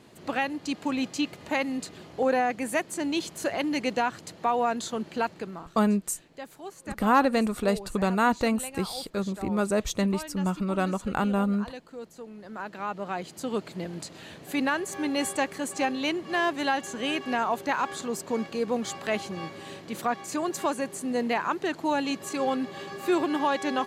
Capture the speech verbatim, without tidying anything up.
Brennt, die Politik pennt oder Gesetze nicht zu Ende gedacht, Bauern schon platt gemacht. Und gerade wenn du vielleicht drüber nachdenkst, dich irgendwie mal selbstständig zu machen oder noch einen anderen... alle Kürzungen im Agrarbereich zurücknimmt. Finanzminister Christian Lindner will als Redner auf der Abschlusskundgebung sprechen. Die Fraktionsvorsitzenden der Ampelkoalition führen heute noch